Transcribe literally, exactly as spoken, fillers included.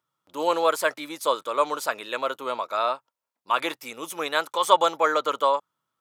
दोन वर्सां टीव्ही चलतलो म्हूण सांगिल्लें मरे तुवें म्हाका. मागीर तिनूच म्हयन्यांत कसो बंद पडलो तर तो?